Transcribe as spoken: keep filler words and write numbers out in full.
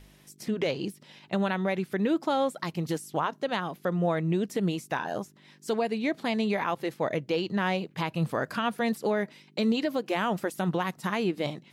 two days. And when I'm ready for new clothes, I can just swap them out for more new to me styles. So whether you're planning your outfit for a date night, packing for a conference, or in need of a gown for some black tie event,